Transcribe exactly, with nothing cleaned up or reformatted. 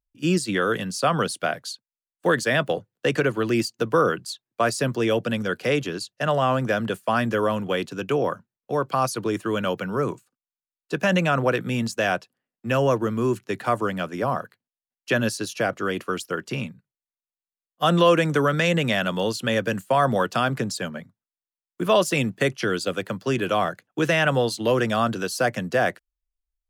easier in some respects. For example, they could have released the birds by simply opening their cages and allowing them to find their own way to the door, or possibly through an open roof, depending on what it means that Noah removed the covering of the ark. Genesis chapter eight, verse thirteen. Unloading the remaining animals may have been far more time-consuming. We've all seen pictures of the completed ark, with animals loading onto the second deck,